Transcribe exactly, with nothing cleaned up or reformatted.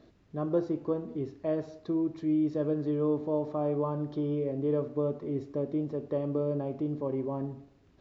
number sequence is S two three seven zero four five one K and date of birth is thirteen September nineteen forty one